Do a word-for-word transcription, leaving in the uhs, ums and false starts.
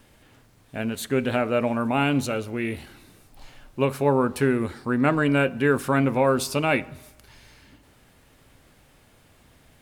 And it's good to have that on our minds as we look forward to remembering that dear friend of ours tonight.